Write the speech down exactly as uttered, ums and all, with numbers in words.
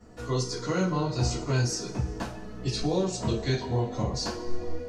Because the current mount has frequency, it works to get more cars.